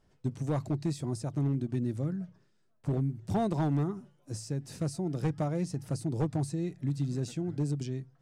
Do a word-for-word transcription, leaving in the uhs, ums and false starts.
de pouvoir compter sur un certain nombre de bénévoles pour prendre en main cette façon de réparer, cette façon de repenser l'utilisation des objets.